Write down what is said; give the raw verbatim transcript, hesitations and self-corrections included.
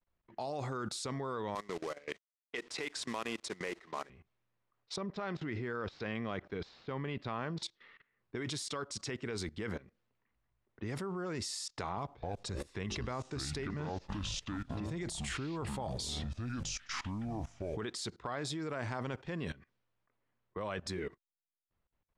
all heard somewhere along the way, it takes money to make money. Sometimes we hear a saying like this so many times that we just start to take it as a given. Do you ever really stop to think about this statement? Do you think it's true or false? Do you think it's true or false? Would it surprise you that I have an opinion? Well, I do.